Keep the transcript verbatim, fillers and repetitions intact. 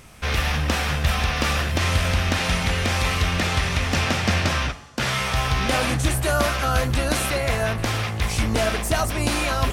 No, you just don't understand. She never tells me I'm